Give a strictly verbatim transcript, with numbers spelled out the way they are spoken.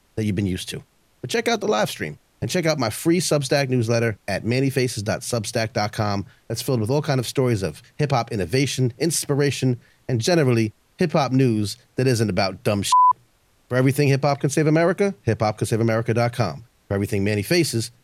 that you've been used to. But check out the live stream and check out my free Substack newsletter at manny faces dot substack dot com. That's filled with all kinds of stories of hip-hop innovation, inspiration, and generally hip-hop news that isn't about dumb shit. For everything Hip Hop Can Save America, hip hop can save america dot com. For everything Manny Faces,